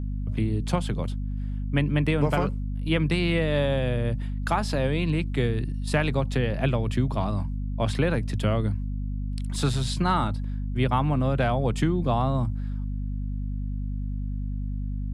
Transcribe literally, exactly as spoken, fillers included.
at blive tossegodt. Men, men det er jo Hvorfor? En bal- Jamen, det øh, græs er jo egentlig ikke øh, særlig godt til alt over tyve grader, og slet ikke til tørke. Så så snart vi rammer noget, der er over tyve grader,